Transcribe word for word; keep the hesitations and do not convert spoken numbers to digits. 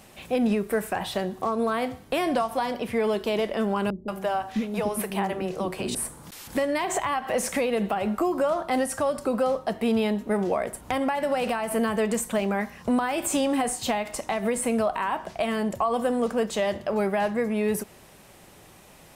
in your profession, online and offline if you're located in one of the Yols Academy locations. The next app is created by Google and it's called Google Opinion Rewards. And by the way, guys, another disclaimer, my team has checked every single app and all of them look legit. We read reviews.